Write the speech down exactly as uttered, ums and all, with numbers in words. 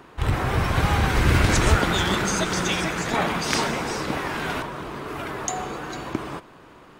Currently in sixteenth place.